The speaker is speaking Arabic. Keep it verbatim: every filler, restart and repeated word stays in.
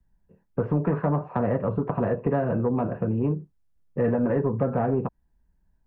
بس ممكن خمس حلقات او ست حلقات كده اللي هم الاخرانيين، آه، لما لقيت الضجه عاليه